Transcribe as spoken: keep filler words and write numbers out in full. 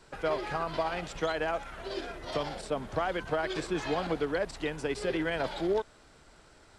N F L combines, tried out from some private practices, one with the Redskins. They said he ran a four.